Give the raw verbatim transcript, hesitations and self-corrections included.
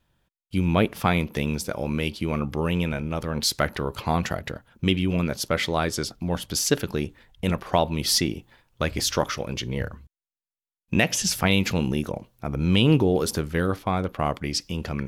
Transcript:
you might find things that will make you want to bring in another inspector or contractor, maybe one that specializes more specifically in a problem you see, like a structural engineer. Next is financial and legal. Now, the main goal is to verify the property's income and